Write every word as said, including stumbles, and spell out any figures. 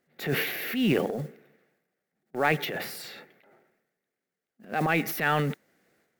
to feel righteous. That might sound